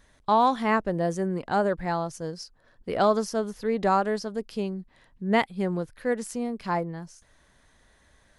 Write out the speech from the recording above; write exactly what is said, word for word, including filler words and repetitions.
All happened as in the other palaces. The eldest of the three daughters of the king met him with courtesy and kindness.